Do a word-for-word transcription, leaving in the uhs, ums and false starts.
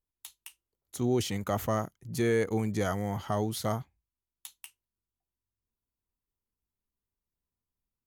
Tuwo shinkafa jẹ́ oúnjẹ àwọn Hausa.